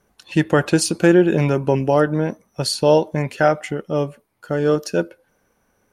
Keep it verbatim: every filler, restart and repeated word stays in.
He participated in the bombardment, assault and capture of Koyotep.